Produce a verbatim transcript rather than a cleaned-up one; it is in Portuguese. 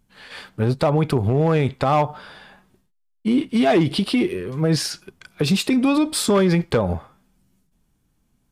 O Brasil tá muito ruim e tal. E, e aí, que que... Mas a gente tem duas opções, então.